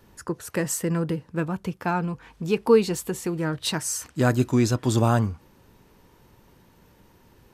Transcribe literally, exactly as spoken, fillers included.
biskupské synody ve Vatikánu. Děkuji, že jste si udělal čas. Já děkuji za pozvání.